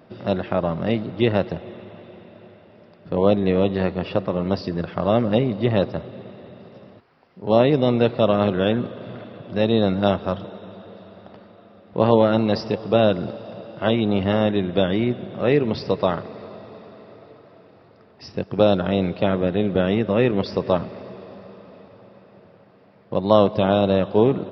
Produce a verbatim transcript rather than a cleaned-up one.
الحرام أي جهته، فول وجهك شطر المسجد الحرام أي جهته. وأيضا ذكر أهل العلم دليلا آخر، وهو أن استقبال عينها للبعيد غير مستطاع، استقبال عين الكعبة للبعيد غير مستطاع، والله تعالى يقول